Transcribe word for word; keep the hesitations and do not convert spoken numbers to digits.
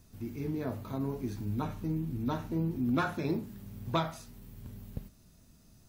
The Emir of Kano is nothing, nothing, nothing but